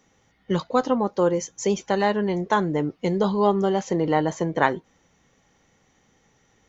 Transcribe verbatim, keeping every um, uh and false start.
Los cuatro motores se instalaron en tándem en dos góndolas en el ala central.